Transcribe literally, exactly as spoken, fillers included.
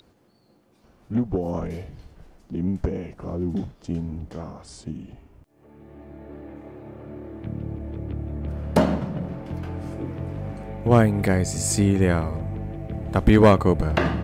你无爱，恁爸甲你真假死。我应该是死了，tapi我可不。